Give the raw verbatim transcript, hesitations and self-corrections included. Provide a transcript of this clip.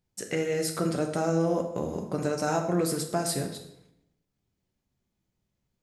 eres contratado o contratada por los espacios